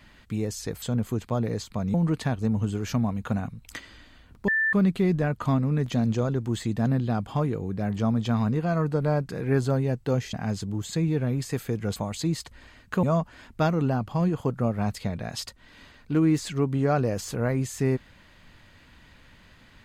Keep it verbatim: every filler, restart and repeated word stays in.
بی اس سفسون فوتبال اسپانیا اون رو تقدیم حضور شما میکنم. کنی که در کانون جنجال بوسیدن لب‌های او در جام جهانی قرار دارد، رضایت داشت از بوسه رئیس فدراسیون فارسی است که یا بر لب‌های خود را رد کرده است. لوئیس روبیالس رئیس